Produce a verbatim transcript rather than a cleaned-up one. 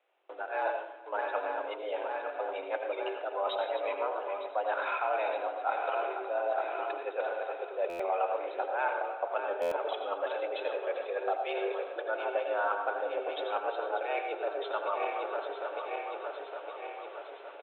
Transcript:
Sebenarnya macam ini ya, macam pengingat bagi kita bahwasanya memang banyak hal yang saat terduga saat itu bisa terjadi. Walaupun misalnya pandemi covid sembilan belas ini bisa diprediksi, tapi dengan adanya pandemi covid sembilan belas sebenarnya kita bisa mampu, kita bisa mampu, kita bisa mampu, kita bisa mampu.